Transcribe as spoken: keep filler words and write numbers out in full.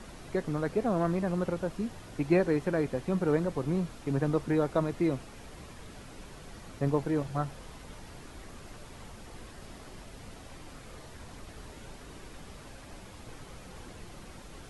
¿Qué, que no la quiero, mamá? Mira, no me trata así. Si quiere, revise la habitación, pero venga por mí, que me está dando frío acá metido. Tengo frío, mamá.